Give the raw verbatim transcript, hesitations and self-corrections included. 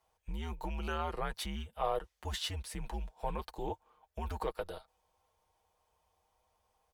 New Gumla, Ranchi ᱟᱨ ᱯᱚᱥᱪᱤᱢ ᱥᱤᱝᱵᱷᱩᱢ ᱦᱚᱱᱚᱛ ᱠᱚ ᱩᱰᱩᱠ ᱟᱠᱟᱫᱟ।